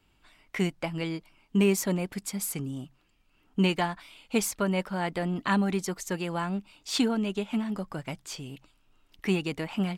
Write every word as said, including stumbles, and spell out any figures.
그 땅을 내 손에 붙였으니 내가 헤스본에 거하던 아모리 족속의 왕 시혼에게 행한 것과 같이 그에게도 행할